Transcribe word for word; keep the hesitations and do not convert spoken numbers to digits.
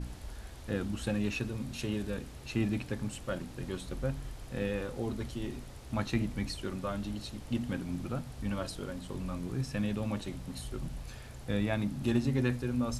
E, bu sene yaşadığım şehirde, şehirdeki takım Süper Lig'de, Göztepe. E, oradaki maça gitmek istiyorum. Daha önce hiç gitmedim burada. Üniversite öğrencisi olduğundan dolayı. Seneye de o maça gitmek istiyorum. E, yani gelecek hedeflerim de aslında